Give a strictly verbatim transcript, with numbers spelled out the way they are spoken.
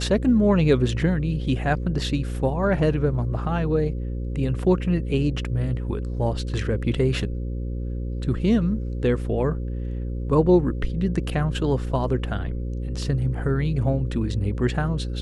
Second morning of his journey, he happened to see far ahead of him on the highway the unfortunate aged man who had lost his reputation. To him, therefore, Bobo repeated the counsel of Father Time and sent him hurrying home to his neighbors' houses.